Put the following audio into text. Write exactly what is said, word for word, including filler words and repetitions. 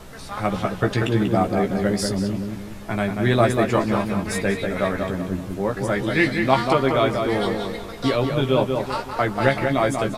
had a particularly bad day. It was very sunny, and I realised they dropped me off on the state that I'd already done before, because I literally knocked on the guy's door. He opened it up. I recognised him.